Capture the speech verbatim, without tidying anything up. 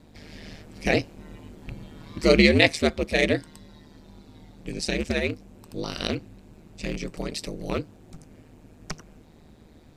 Okay. Go to your next replicator. Do the same thing. Line. Change your points to one.